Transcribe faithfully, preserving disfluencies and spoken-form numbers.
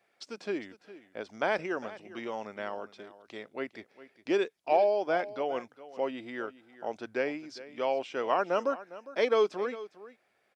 the two, as Matt Heermans will be on an hour or two. Can't wait to get it all that going for you here on today's Y'all Show. Our number, eight oh three,